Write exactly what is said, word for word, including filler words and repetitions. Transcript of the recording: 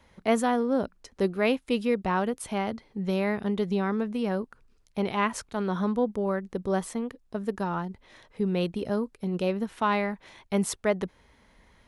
As I looked, the gray figure bowed its head there under the arm of the oak, and asked on the humble board the blessing of the God who made the oak and gave the fire and spread the